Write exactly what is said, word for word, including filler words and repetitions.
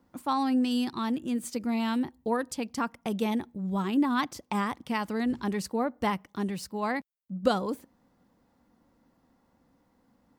following me on Instagram or TikTok. Again, why not? At Catherine underscore Beck underscore both.